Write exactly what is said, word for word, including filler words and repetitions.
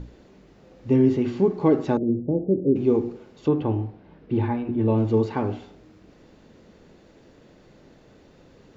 There is a food court selling Salted Egg Yolk Sotong behind Elonzo's house.